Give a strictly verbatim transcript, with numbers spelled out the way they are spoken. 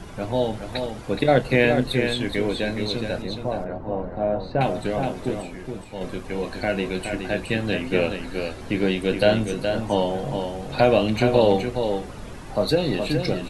然后，然后我第二天就是给我家庭医生打电话，然后他下午就让我过去，然后就给我开了一个去拍片的一个一个一个一个单子，然后拍完了之后，好像也是转